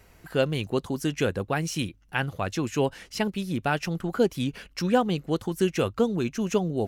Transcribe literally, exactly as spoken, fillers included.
和美国投资者的关系。安华就说，相比以巴冲突课题，主要美国投资者更为注重我